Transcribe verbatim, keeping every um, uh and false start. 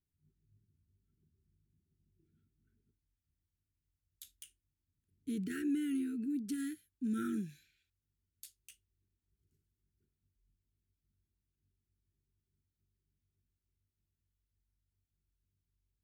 Ìdá mẹ́rin ogún jẹ́ márùn-ún.